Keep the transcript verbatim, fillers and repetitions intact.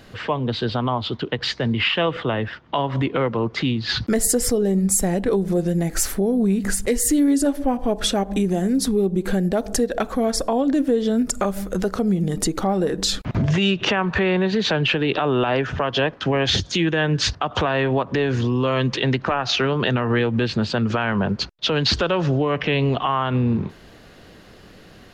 funguses and also to extend the shelf life of the herbal teas. Mister Sulin said over the next four weeks, a series of pop-up shop events will be conducted across all divisions of the community college. The campaign is essentially a live project where students apply what they've learned in the classroom in a real business environment. So instead of working on